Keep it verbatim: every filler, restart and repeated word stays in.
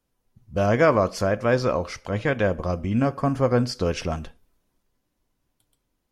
Berger war zeitweise auch Sprecher der Rabbiner-Konferenz Deutschland.